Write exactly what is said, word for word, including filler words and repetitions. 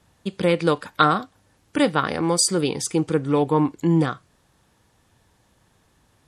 Predlog A prevajamo s slovenskim predlogom na.